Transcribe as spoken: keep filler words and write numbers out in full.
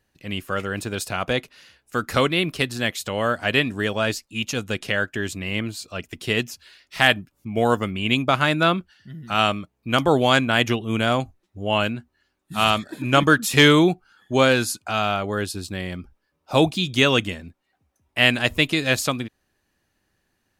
any further into this topic, for Codename Kids Next Door, I didn't realize each of the characters' names, like the kids, had more of a meaning behind them. Mm-hmm. Um, number one, Nigel Uno, one. Um, number two was, uh, where is his name? Hoagie Gilligan. And I think it has something